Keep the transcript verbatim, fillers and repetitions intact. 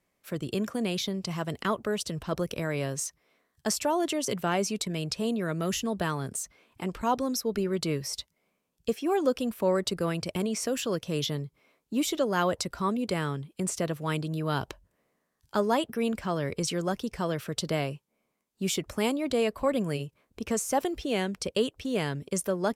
for the inclination to have an outburst in public areas. Astrologers advise you to maintain your emotional balance, and problems will be reduced. If you are looking forward to going to any social occasion, you should allow it to calm you down instead of winding you up. A light green color is your lucky color for today. You should plan your day accordingly because seven p m to eight p m is the lucky